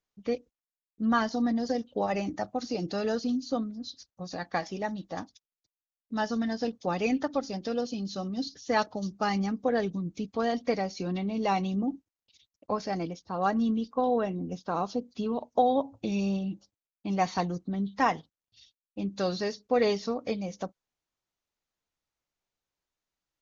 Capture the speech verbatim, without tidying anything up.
de más o menos el cuarenta por ciento de los insomnios, o sea, casi la mitad, más o menos el cuarenta por ciento de los insomnios se acompañan por algún tipo de alteración en el ánimo, o sea, en el estado anímico o en el estado afectivo o eh, en la salud mental. Entonces, por eso en esta